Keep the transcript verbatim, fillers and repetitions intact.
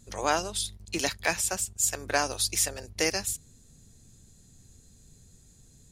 robados y las casas, sembrados y sementeras